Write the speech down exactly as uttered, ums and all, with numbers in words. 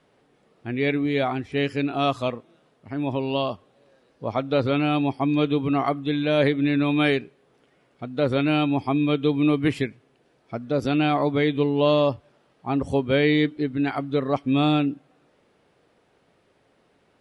أن يروي عن شيخ آخر رحمه الله. وحدثنا محمد بن عبد الله بن نمير حدثنا محمد بن بشر حدثنا عبيد الله عن خبيب بن عبد الرحمن